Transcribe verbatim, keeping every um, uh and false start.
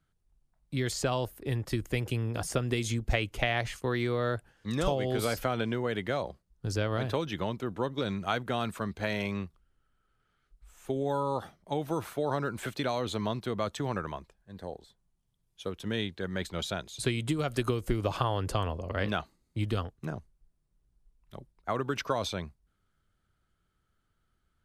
yourself into thinking uh, some days you pay cash for your no, tolls? Because I found a new way to go. Is that right? I told you, going through Brooklyn, I've gone from paying for over four hundred fifty dollars a month to about two hundred dollars a month in tolls. So to me, that makes no sense. So you do have to go through the Holland Tunnel, though, right? No. You don't? No. Nope. Outer Bridge Crossing.